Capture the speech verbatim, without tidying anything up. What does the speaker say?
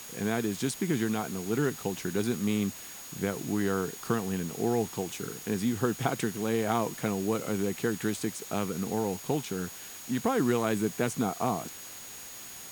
And that is, just because you're not in a literate culture doesn't mean that we are currently in an oral culture. And as you heard Patrick lay out kind of what are the characteristics of an oral culture, you probably realize that that's not us.